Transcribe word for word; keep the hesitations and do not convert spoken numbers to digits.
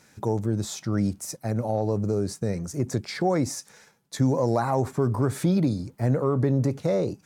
go over the streets and all of those things. It's a choice to allow for graffiti and urban decay.